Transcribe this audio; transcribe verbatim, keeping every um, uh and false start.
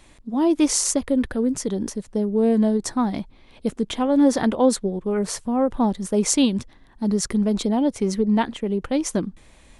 Why this second coincidence if there were no tie? If the Challoners and Oswald were as far apart as they seemed, and as conventionalities would naturally place them?